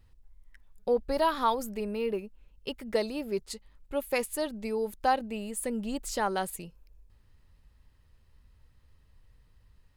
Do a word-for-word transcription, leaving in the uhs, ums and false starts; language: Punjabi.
ਓਪੇਰਾ ਹਾਊਸ ਦੇ ਨੇੜੇ ਇਕ ਗਲੀ ਵਿਚ ਪ੍ਰੋਫੈਸਰ ਦਿਓਵਧਰ ਦੀ ਸੰਗੀਤ-ਸ਼ਾਲਾ ਸੀ.